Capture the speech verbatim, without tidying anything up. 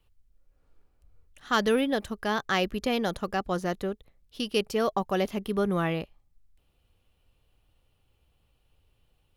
সাদৰী নথকা আই পিতাই নথকা পঁজাটোত সি কেতিয়াও অকলে থাকিব নোৱাৰে